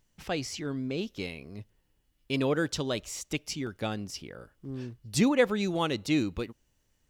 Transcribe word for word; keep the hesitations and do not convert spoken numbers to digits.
sacrifice you're making in order to like stick to your guns here. Mm. Do whatever you want to do, but